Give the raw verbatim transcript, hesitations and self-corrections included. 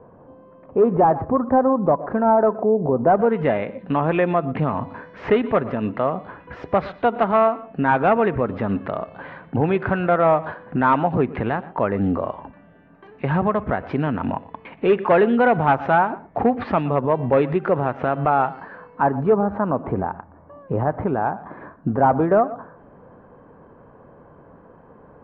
এই ଯାଜପୁର ଠାରୁ ଦକ୍ଷିଣ ଆଡ଼କୁ ଗୋଦାବରୀ ଯାଏ ନହେଲେ ମଧ୍ୟ ସେହି ପର୍ଯ୍ୟନ୍ତ ସ୍ପଷ୍ଟତଃ ନାଗାବଳୀ ପର୍ଯ୍ୟନ୍ତ ଭୂମିଖଣ୍ଡର ନାମ ହୋଇଥିଲା କଳିଙ୍ଗ। ଏହା ବଡ଼ ପ୍ରାଚୀନ ନାମ। ଏହି କଳିଙ୍ଗର ଭାଷା ଖୁବ୍ ସମ୍ଭବ ବୈଦିକ ଭାଷା ବା ଆର୍ଯ୍ୟ ଭାଷା ନଥିଲା। ଏହା ଥିଲା ଦ୍ରାବିଡ଼